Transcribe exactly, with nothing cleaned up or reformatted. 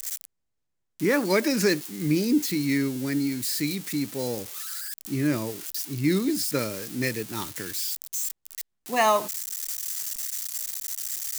Yeah, what does it mean to you when you see people, you know, use the knitted knockers? Well,